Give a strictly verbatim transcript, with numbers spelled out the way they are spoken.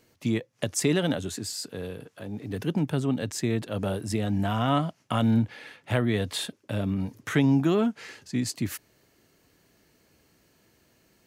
Die Erzählerin, also es ist äh, ein, in der dritten Person erzählt, aber sehr nah an Harriet ähm, Pringle. Sie ist die